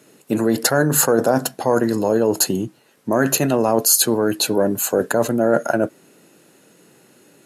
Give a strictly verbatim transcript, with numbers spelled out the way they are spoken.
In return for that party loyalty, Martin allowed Stewart to run for governor and a